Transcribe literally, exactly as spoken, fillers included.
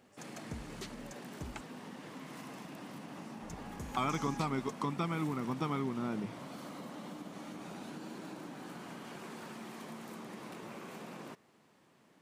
A ver, contame, contame alguna, contame alguna, dale.